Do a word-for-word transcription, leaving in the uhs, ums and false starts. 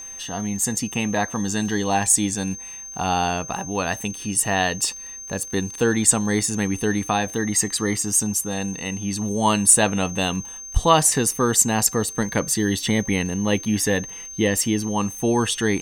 I mean, since he came back from his injury last season, uh, what I think he's had, that's been thirty-some races, maybe thirty-five, thirty-six races since then, and he's won seven of them, plus his first NASCAR Sprint Cup Series champion. And like you said, yes, he has won four straight